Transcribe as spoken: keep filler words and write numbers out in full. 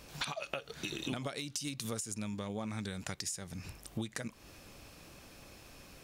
uh, number eighty-eight verses number one hundred thirty-seven. We can